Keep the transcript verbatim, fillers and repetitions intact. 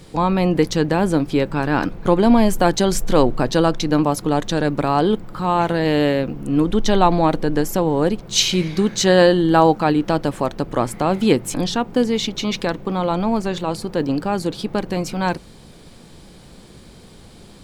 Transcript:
Oameni decedează în fiecare an. Problema este acel stroke, acel accident vascular cerebral care nu duce la moarte deseori, ci duce la o calitate foarte proastă a vieții. În șaptezeci și cinci chiar până la nouăzeci la sută din cazuri, hipertensiunea